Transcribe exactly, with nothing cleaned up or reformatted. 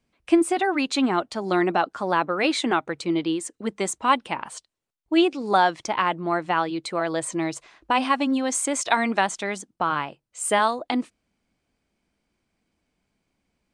consider reaching out to learn about collaboration opportunities with this podcast. We'd love to add more value to our listeners by having you assist our investors buy, sell, and